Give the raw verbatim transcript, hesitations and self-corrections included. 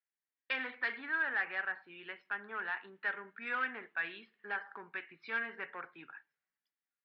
El estallido de la Guerra Civil Española interrumpió en el país las competiciones deportivas.